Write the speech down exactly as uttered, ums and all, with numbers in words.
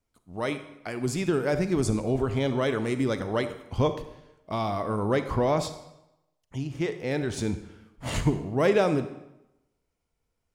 right, it was either, I think it was an overhand right or maybe like a right hook uh, or a right cross. He hit Anderson right on the